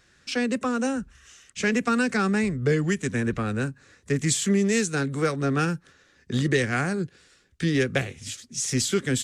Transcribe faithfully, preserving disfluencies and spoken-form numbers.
Je suis indépendant. Je suis indépendant quand même. Ben oui, t'es indépendant. T'as été sous-ministre dans le gouvernement libéral. Puis, ben, c'est sûr qu'un